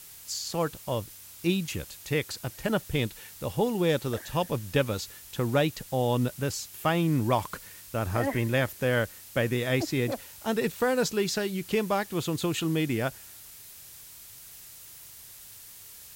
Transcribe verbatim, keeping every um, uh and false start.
sort of Egypt takes a tin of paint the whole way to the top of Divis to write on this fine rock that has been left there by the Ice Age. And in fairness, Lisa, you came back to us on social media.